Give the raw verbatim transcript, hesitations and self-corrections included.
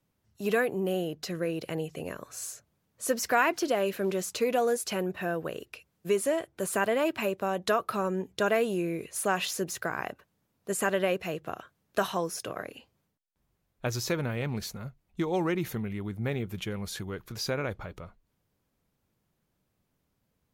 You don't need to read anything else. Subscribe today from just two dollars ten per week. Visit thesaturdaypaper.com.au slash subscribe. The Saturday Paper, the whole story. As a seven a m listener, you're already familiar with many of the journalists who work for the Saturday Paper.